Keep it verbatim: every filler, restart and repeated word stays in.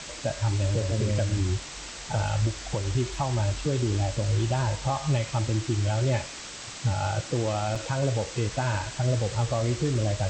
จะทำยังไงถึงจะมีบุคคลที่เข้ามาช่วยดูแลตรงนี้ได้เพราะในความเป็นจริงแล้วเนี่ยตัวทั้งระบบ Data ทั้งระบบอัลกอริทึมอะไรต่